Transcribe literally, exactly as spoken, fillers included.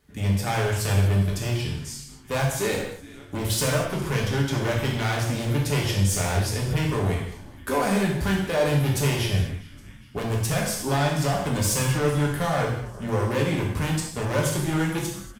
the entire set of invitations. That's it. We've set up the printer to recognize the invitation size and paperweight. Go ahead and print that invitation. When the text lines up in the center of your card, you are ready to print the rest of your invitation.